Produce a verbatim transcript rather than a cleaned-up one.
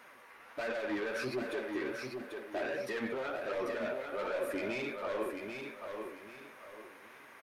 per a diversos objectius, per exemple, el de redefinir el